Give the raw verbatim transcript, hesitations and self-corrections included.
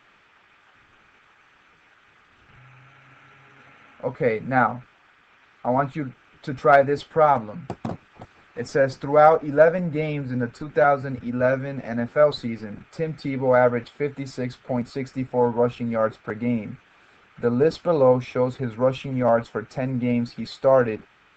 Okay, now I want you to try this problem. It says throughout eleven games in the two thousand eleven N F L season, Tim Tebow averaged fifty-six point six four rushing yards per game. The list below shows his rushing yards for ten games he started